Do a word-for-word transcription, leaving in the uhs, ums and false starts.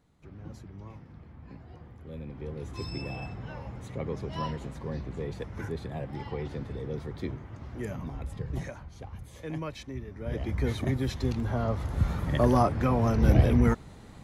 Massey tomorrow. Glenn and Aviles took the uh, struggles with runners in scoring position, position out of the equation today. Those were two yeah. monster yeah. shots. And much needed, right? Yeah. Because we just didn't have a lot going, and, and we we're